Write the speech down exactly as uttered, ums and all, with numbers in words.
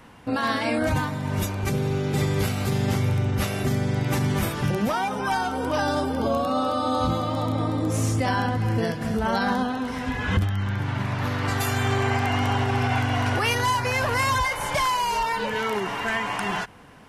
Myra. Whoa, whoa, whoa, whoa. Stop the clock. We love you, Williston. Thank you. Thank you.